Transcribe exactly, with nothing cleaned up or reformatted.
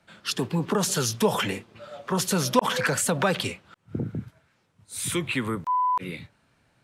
Чтоб мы просто сдохли. Просто сдохли, как собаки. Суки вы, б***ли.